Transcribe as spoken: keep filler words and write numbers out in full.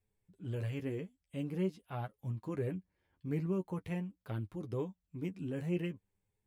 ᱞᱟᱹᱲᱦᱟᱹᱭ ᱨᱮ ᱤᱝᱨᱮᱡᱽ ᱟᱨ ᱩᱱᱠᱩ ᱨᱮᱱ ᱢᱤᱞᱣᱟᱹ ᱠᱚᱴᱷᱮᱱ ᱠᱟᱱᱯᱩᱨ ᱫᱚ ᱢᱤᱫ ᱞᱟᱹᱲᱦᱟᱹᱭ ᱨᱮ